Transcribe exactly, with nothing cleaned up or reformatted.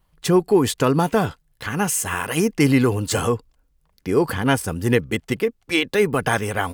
छेउको स्टलमा त खाना साह्रै तेलिलो हुन्छ हौ। त्यो खाना सम्झिने बित्तिकै पेटै बटारिएर आउँछ।